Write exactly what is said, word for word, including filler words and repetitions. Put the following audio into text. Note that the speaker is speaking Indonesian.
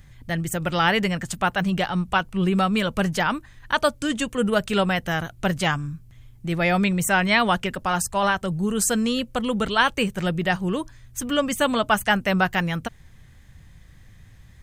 dan bisa berlari dengan kecepatan hingga empat puluh lima mil per jam atau tujuh puluh dua kilometer per jam. Di Wyoming misalnya, wakil kepala sekolah atau guru seni perlu berlatih terlebih dahulu sebelum bisa melepaskan tembakan yang tepat.